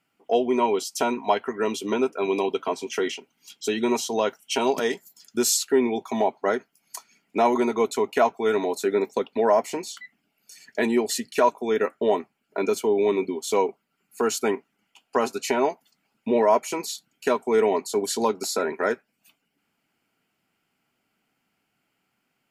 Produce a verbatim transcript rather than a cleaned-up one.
All we know is ten micrograms a minute, and we know the concentration. So you're going to select channel A. This screen will come up, right? Now we're going to go to a calculator mode. So you're going to click more options, and you'll see calculator on, and that's what we want to do. So first thing, press the channel, more options, calculator on. So we select the setting, right?